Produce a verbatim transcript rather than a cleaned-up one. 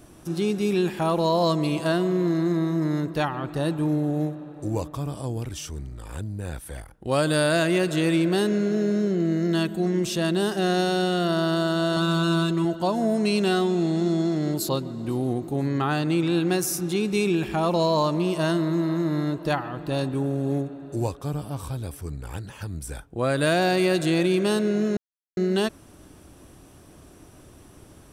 المسجد الحرام أن تعتدوا. وقرأ ورش عن نافع: ولا يجرمنكم شنآن قوم أن صدوكم عن المسجد الحرام أن تعتدوا. وقرأ خلف عن حمزة: ولا يجرمن